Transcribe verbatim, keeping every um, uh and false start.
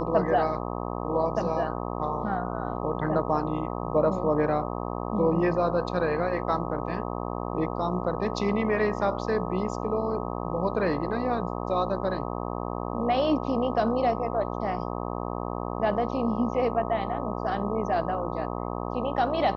सब्जा, वगैरह, रूह अफ़ज़ा, सब्जा। हाँ, हाँ हाँ। और ठंडा सब्जा। पानी, बर्फ हम्म। वगैरह। तो हम्म। ये ज्यादा अच्छा रहेगा। एक काम करते हैं, एक काम करते हैं, चीनी मेरे हिसाब से बीस किलो बहुत रहेगी ना, या ज्यादा करें? नहीं, चीनी कम ही रखे तो अच्छा है। ज्यादा चीनी से पता है ना नुकसान भी ज्यादा हो जाता है, चीनी कम ही रख।